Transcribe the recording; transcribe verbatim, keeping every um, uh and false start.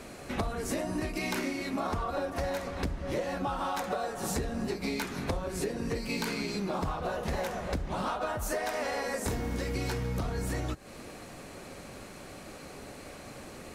और जिंदगी मोहब्बत है, ये मोहब्बत जिंदगी, और जिंदगी मोहब्बत है, मोहब्बत से जिंदगी और जिंदगी।